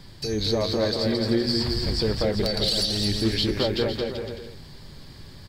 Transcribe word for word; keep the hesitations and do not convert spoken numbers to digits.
Is authorized to use these and certified by the Youth Leadership Project.